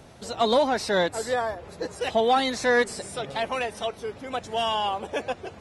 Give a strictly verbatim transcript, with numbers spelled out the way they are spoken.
Aloha shirts, Hawaiian shirts. So California is so too, too much warm.